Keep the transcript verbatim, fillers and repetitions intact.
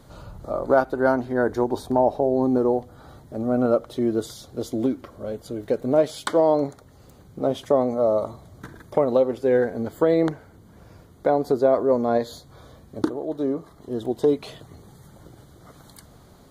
uh, wrapped it around here. I drilled a small hole in the middle and run it up to this this loop, right? So we've got the nice strong, nice strong uh, point of leverage there, and the frame bounces out real nice. And so what we'll do is we'll take